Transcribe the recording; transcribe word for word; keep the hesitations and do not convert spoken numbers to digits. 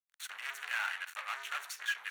Eine Verwandtschaft zwischen